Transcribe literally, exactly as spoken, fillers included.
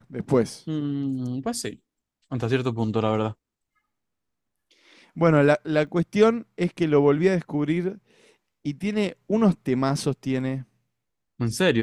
después. Mm, pues sí, hasta cierto punto, la verdad. Bueno, la, la cuestión es que lo volví a descubrir y tiene unos temazos, tiene. ¿En serio?